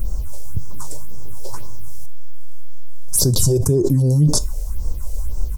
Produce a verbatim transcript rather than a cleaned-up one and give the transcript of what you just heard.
Ce qui était unique